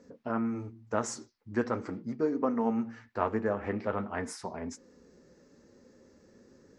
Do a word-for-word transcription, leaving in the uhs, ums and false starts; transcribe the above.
Ähm, das wird dann von eBay übernommen, da wird der Händler dann eins zu eins